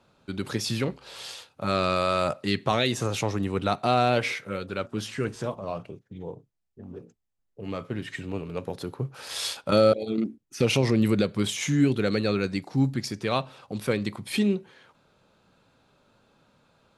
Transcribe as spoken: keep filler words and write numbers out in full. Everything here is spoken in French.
de précision. Euh, et pareil, ça, ça change au niveau de la hache, euh, de la posture, et cetera. Alors attends, excuse-moi. On m'appelle, excuse-moi, non mais n'importe quoi. Euh, Ça change au niveau de la posture, de la manière de la découpe, et cetera. On peut faire une découpe fine,